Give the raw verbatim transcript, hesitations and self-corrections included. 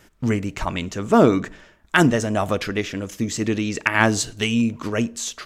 really come into vogue. And there's another tradition of Thucydides as the great